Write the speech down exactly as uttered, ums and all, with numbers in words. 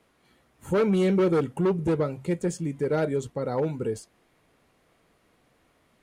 Fue miembro del Club de Banquetes Literarios para Hombres.